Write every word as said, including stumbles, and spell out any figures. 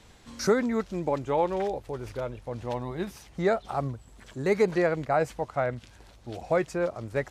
Schönen guten Buongiorno, obwohl es gar nicht Buongiorno ist, hier am legendären Geisbockheim, wo heute am sechsten